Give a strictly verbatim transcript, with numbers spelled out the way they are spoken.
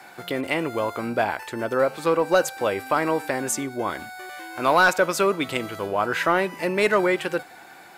And welcome back to another episode of Let's Play Final Fantasy one. In the last episode, we came to the Water Shrine and made our way to the